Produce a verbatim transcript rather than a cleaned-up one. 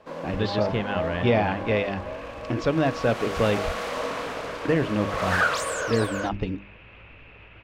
I this just, just came out, right? Yeah, yeah, yeah. And some of that stuff, it's like, there's no class. There's nothing.